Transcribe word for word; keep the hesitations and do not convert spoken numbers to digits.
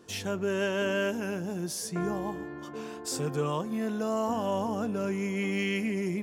شب سیاه صدای لالایی